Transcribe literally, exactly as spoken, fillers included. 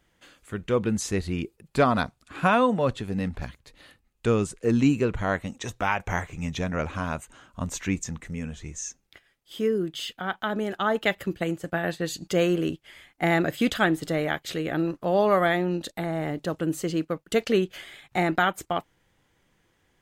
For Dublin City, Donna, how much of an impact does illegal parking, just bad parking in general, have on streets and communities? Huge. I, I mean, I get complaints about it daily, um, a few times a day actually, and all around uh, Dublin City, but particularly um, bad spots